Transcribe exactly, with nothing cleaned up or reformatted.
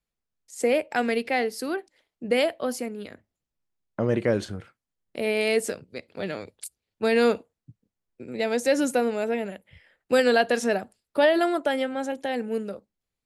C, América del Sur. D, Oceanía. América del Sur. Eso, bien, bueno, bueno, ya me estoy asustando, me vas a ganar. Bueno, la tercera. ¿Cuál es la montaña más alta del mundo?